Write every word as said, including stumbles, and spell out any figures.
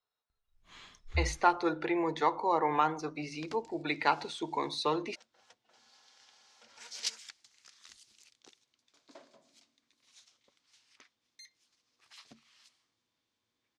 È stato il primo gioco a romanzo visivo pubblicato su console di